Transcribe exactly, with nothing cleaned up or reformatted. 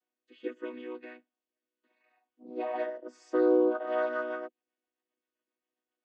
to hear from you again. Yeah, so uh